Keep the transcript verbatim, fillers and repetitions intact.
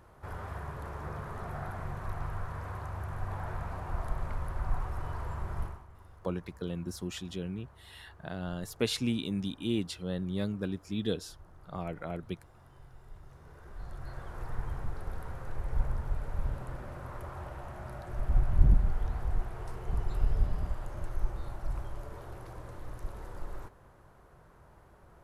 Political and the social journey, uh, especially in the age when young Dalit leaders are are becoming